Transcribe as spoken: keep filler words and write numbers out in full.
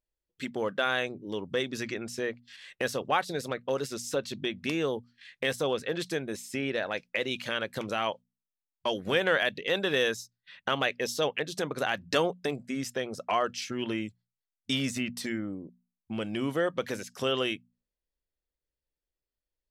People are dying, little babies are getting sick. And so watching this, I'm like, oh, this is such a big deal. And so it's interesting to see that like Eddie kind of comes out a winner at the end of this. And I'm like, it's so interesting because I don't think these things are truly easy to maneuver because it's clearly